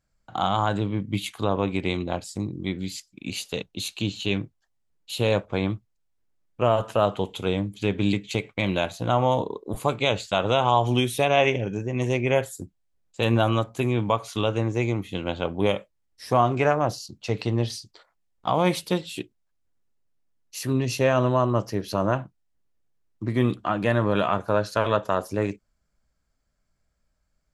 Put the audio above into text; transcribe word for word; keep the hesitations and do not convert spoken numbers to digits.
Aa, hadi bir beach club'a gireyim dersin. Bir, bir işte içki içeyim, şey yapayım. Rahat rahat oturayım. Bir de birlik çekmeyeyim dersin. Ama ufak yaşlarda havluyu ser her yerde denize girersin. Senin de anlattığın gibi boxer'la denize girmişsiniz mesela. Bu ya, şu an giremezsin. Çekinirsin. Ama işte ş- şimdi şey anımı anlatayım sana. Bir gün a- gene böyle arkadaşlarla tatile gittik.